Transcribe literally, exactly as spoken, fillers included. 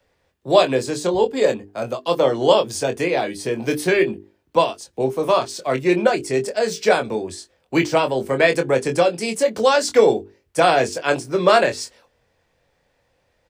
One is a Salopian and the other loves a day out in the Toon. But both of us are united as Jambos. We travel from Edinburgh to Dundee to Glasgow. Daz and the Manus